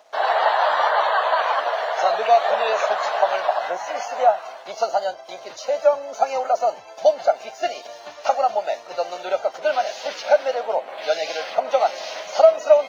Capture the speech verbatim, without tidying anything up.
자, 누가 그녀의 솔직함을 막을 수 있으랴. 이천사 년 인기 최정상에 올라선 몸짱 빅스니. 타고난 몸에 끝없는 노력과 그들만의 솔직한 매력으로 연예계를 평정한 사랑스러운